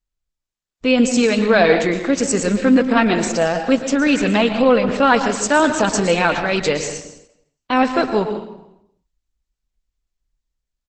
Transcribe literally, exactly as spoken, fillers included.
The ensuing row drew criticism from the Prime Minister, with Theresa May calling Pfeiffer's stance utterly outrageous. Our football